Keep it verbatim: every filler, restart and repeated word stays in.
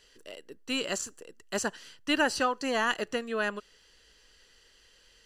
Det, altså, altså, det der er sjovt, det er, at den jo er